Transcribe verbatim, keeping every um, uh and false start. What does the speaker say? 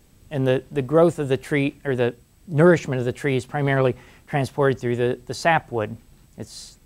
And the, the growth of the tree, or the nourishment of the tree, is primarily transported through the, the sapwood. It's